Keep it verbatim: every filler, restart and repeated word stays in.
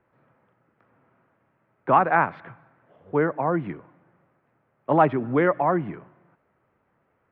God asked, where are you? Elijah, where are you?